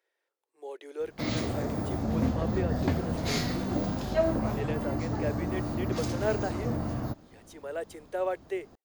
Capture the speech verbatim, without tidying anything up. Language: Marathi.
मॉड्यूलर किचन साठीची मोजमापे अचूक नसतील. दिलेल्या जागेत कॅबिनेट नीट बसणार नाहीत याची मला चिंता वाटते.